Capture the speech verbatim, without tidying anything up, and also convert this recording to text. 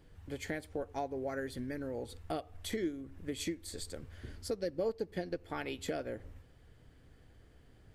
to transport all the waters and minerals up to the chute system. So they both depend upon each other.